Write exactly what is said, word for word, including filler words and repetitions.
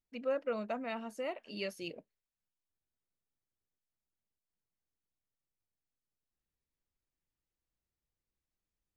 tipo de preguntas me vas a hacer y yo sigo.